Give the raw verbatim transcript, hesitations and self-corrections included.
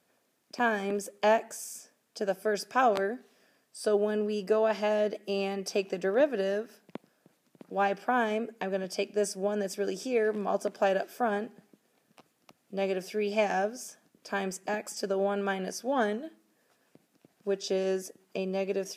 times x to the first power. So when we go ahead and take the derivative, y prime, I'm going to take this one that's really here, multiply it up front, negative three halves times x to the one minus one, which is a negative